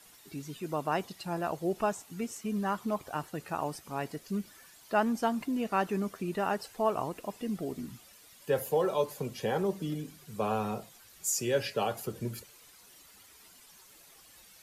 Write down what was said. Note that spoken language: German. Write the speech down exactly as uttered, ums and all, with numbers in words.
die sich über weite Teile Europas bis hin nach Nordafrika ausbreiteten. Dann sanken die Radionuklide als Fallout auf den Boden. Der Fallout von Tschernobyl war sehr stark verknüpft